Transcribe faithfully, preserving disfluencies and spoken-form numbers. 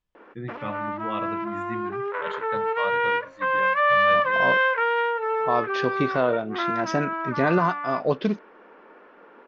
Dedik ben bunu bu arada bir izleyeyim dedim. Gerçekten harika bir diziydi ya. Mükemmeldi yani. A- Abi çok iyi karar vermişsin. Ya sen genelde ha- o tür